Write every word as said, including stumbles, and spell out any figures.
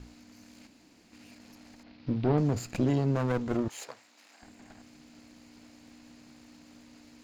Дом из клееного бруса.